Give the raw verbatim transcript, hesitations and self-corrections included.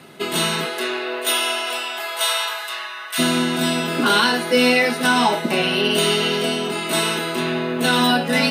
'Cause there's no pain, no dream.